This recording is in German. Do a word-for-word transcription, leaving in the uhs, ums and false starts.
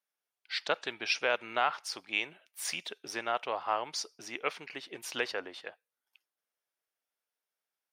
Statt den Beschwerden nachzugehen, zieht Senator Harms sie öffentlich ins Lächerliche.